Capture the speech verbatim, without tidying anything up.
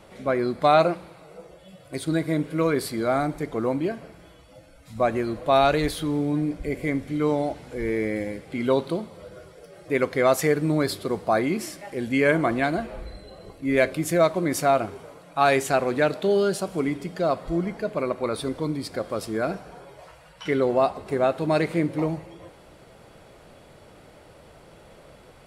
Valledupar es un ejemplo de ciudad ante Colombia. Valledupar es un ejemplo eh, piloto de lo que va a ser nuestro país el día de mañana, y de aquí se va a comenzar a desarrollar toda esa política pública para la población con discapacidad que, lo va, que va a tomar ejemplo